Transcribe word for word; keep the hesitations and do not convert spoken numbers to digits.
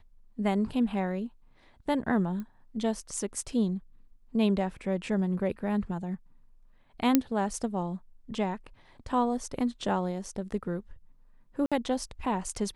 Then came Harry, then Irma, just sixteen, named after a German great-grandmother, and last of all, Jack, tallest and jolliest of the group, who had just passed his